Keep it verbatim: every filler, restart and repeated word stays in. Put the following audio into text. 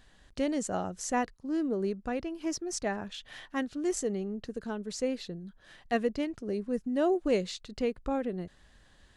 Denisov sat gloomily biting his moustache and listening to the conversation, evidently with no wish to take part in it.